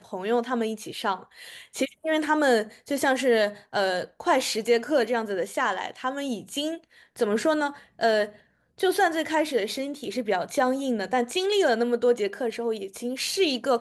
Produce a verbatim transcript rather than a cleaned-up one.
朋友他们一起上。其实，因为他们就像是呃快十节课这样子的下来，他们已经怎么说呢？呃，就算最开始的身体是比较僵硬的，但经历了那么多节课之后，已经是一个